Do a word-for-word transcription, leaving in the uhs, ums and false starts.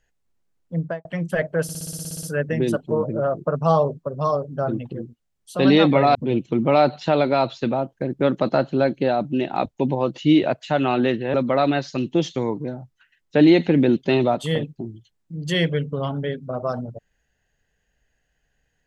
Impacting factors रहते हैं इन सबको बिल्कुल अ, बिल्कुल प्रभाव प्रभाव डालने के बिल्कुल। लिए चलिए, समझना बड़ा पड़ेगा। बिल्कुल बड़ा अच्छा लगा आपसे बात करके, और पता चला कि आपने आपको बहुत ही अच्छा नॉलेज है, मतलब बड़ा मैं संतुष्ट हो गया। चलिए फिर मिलते हैं, बात जी करते हैं। जी बिल्कुल, हम भी बाद में